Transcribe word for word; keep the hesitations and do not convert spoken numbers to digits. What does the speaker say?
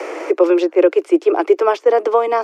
Ty poviem, že tie roky cítim a ty to máš teda dvojnásobne.